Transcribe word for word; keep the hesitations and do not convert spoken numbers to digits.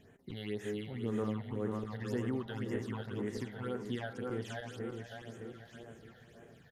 és úgy gondolom, hogy ez egy jó figyelés a részükről, kiálltak és